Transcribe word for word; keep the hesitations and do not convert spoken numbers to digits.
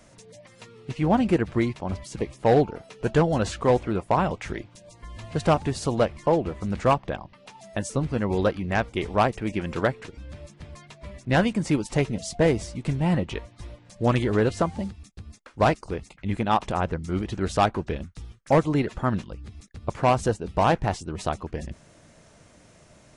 If you want to get a brief on a specific folder, but don't want to scroll through the file tree, just opt to Select Folder from the drop-down, and SlimCleaner will let you navigate right to a given directory. Now that you can see what's taking up space, you can manage it. Want to get rid of something? Right-click, and you can opt to either move it to the recycle bin, or delete it permanently, a process that bypasses the recycle bin.